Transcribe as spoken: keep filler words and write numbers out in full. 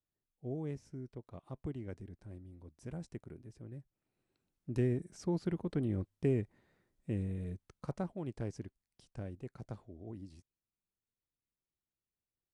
オーエス とかアプリが出るタイミングをずらしてくるんですよね。で、そうすることによって、えー、片方に対する期待で片方を維持